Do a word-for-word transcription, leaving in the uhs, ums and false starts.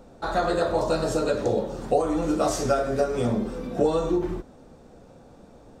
Acaba de apostar nessa Depol, oriundo da cidade de Damião, quando